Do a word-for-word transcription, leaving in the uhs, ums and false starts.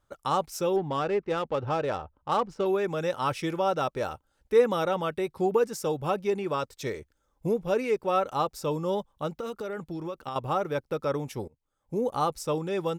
આપ સૌ મારે ત્યાં પધાર્યા, આપ સૌએ મને આશીર્વાદ આપ્યા, તે મારા માટે ખૂબ જ સૌભાગ્યની વાત છે. હું ફરી એકવાર આપ સૌનો અંતઃકરણપૂર્વક આભાર વ્યક્ત કરું છું. હું આપ સૌને વંદન